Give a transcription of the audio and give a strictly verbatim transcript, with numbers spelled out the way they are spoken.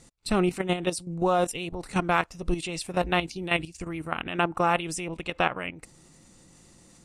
Tony Fernandez was able to come back to the Blue Jays for that nineteen ninety-three run, and I'm glad he was able to get that ring.